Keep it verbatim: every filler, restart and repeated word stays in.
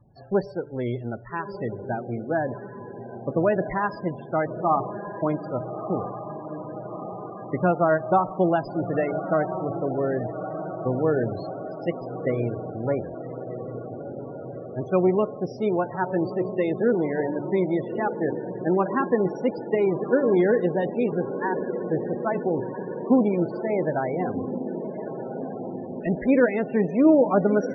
explicitly in the passage that we read, but the way the passage starts off points us to it. Because our gospel lesson today starts with the word, the words, six days later. And so we look to see what happened six days earlier in the previous chapter. And what happened six days earlier is that Jesus asked his disciples, "Who do you say that I am?" And Peter answers, "You are the Messiah."